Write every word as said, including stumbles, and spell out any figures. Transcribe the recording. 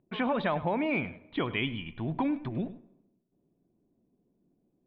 有时候想活命就得以毒攻毒。